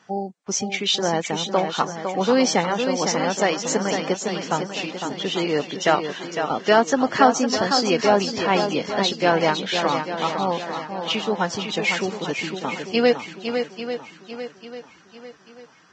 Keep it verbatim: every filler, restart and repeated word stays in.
不幸去世了还是怎样都好，我都会想要说我想要在这么一个地方居住，就是一个比较呃不要这么靠近城市，也不要离太远，但是比较凉爽，然后居住环境比较舒服的地方。因为因为因为因为因为因为因为